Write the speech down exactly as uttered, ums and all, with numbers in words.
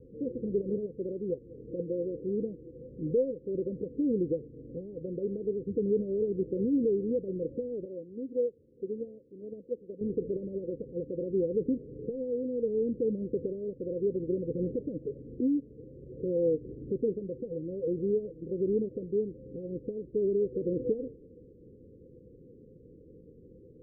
Questo quindi la Mirella Federativa, quando una B sobre compra pública, ¿eh? donde hay más de doscientos millones de dólares disponibles hoy día para el mercado, para las micro, pequeñas y medianas empresas, también incorporamos a la, a la cooperativa. Es decir, cada uno de los eventos hemos incorporado a la cooperativa porque creemos que son importantes. Y eh, ustedes han pasado, ¿no? Hoy día requerimos también avanzar sobre potenciar